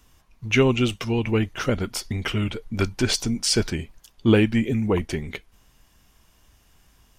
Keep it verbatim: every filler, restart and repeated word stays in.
George's Broadway credits include "The Distant City", "Lady in Waiting".